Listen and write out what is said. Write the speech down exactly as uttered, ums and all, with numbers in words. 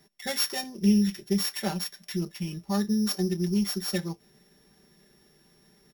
Tristan used this trust to obtain pardons and the release of several